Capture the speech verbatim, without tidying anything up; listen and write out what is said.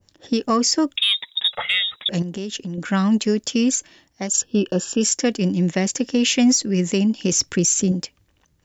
He also engaged in ground duties as he assisted in investigations within his precinct.